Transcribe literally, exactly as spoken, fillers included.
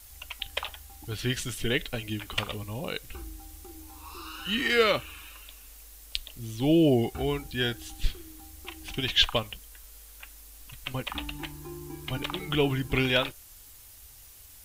Wenn es wenigstens direkt eingeben kann, aber nein. Yeah! So, und jetzt... Jetzt bin ich gespannt. Mein, meine unglaubliche Brillanz